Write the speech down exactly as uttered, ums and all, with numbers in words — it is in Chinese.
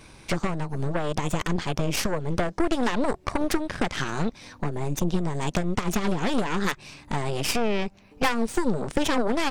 之后呢，我们为大家安排的是我们的固定栏目空中课堂。我们今天呢来跟大家聊一聊哈，呃，也是让父母非常无奈